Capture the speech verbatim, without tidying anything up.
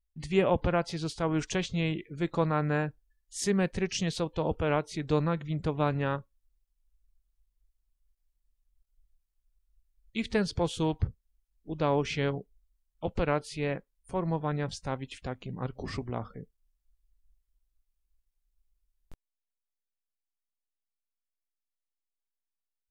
Dwie operacje zostały już wcześniej wykonane. Symetrycznie są to operacje do nagwintowania. I w ten sposób udało się operację formowania wstawić w takim arkuszu blachy.